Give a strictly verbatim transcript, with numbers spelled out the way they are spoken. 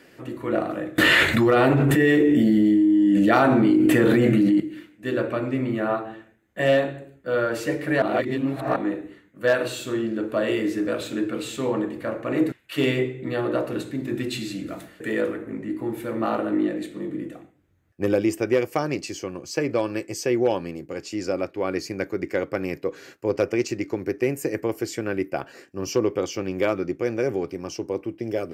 particolare. Durante i, gli anni terribili della pandemia è, eh, si è creato un fame verso il paese, verso le persone di Carpaneto, che mi hanno dato la spinta decisiva per quindi confermare la mia disponibilità. Nella lista di Arfani ci sono sei donne e sei uomini, precisa l'attuale sindaco di Carpaneto, portatrici di competenze e professionalità, non solo persone in grado di prendere voti, ma soprattutto in grado